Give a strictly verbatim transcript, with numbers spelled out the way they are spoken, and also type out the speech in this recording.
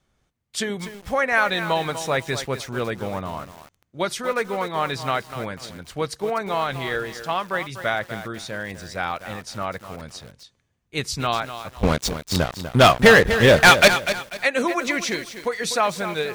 to point out in moments like this what's really going on. What's really going on is not coincidence. What's going on here is Tom Brady's back and Bruce Arians is out, and it's not a coincidence. It's not a coincidence. No. No. no. Period. Yeah. yeah. Uh, yeah. And who would you choose? Put yourself in the